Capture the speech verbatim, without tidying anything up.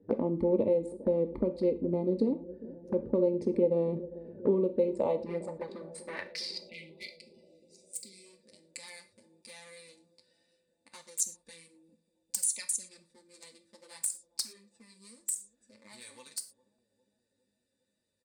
on board as the project manager, so pulling together all of these ideas and visions that Steve and Gareth and Gary and others have been discussing and formulating for the last two, three years. Is that right? Yeah, well, it's